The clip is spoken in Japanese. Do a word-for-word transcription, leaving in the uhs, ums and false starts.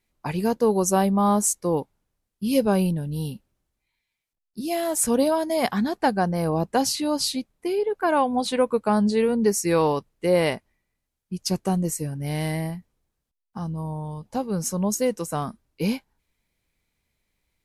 ありがとうございますと言えばいいのに、いや、それはね、あなたがね、私を知っているから面白く感じるんですよって言っちゃったんですよね。あの、多分その生徒さん、え